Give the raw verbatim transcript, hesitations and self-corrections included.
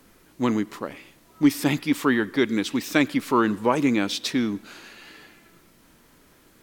when we pray. We thank you for your goodness. We thank you for inviting us to